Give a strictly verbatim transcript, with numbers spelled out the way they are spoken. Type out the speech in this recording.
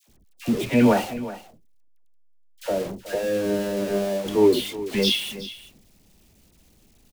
اتنين واحد. طيب آه، قول ماشي.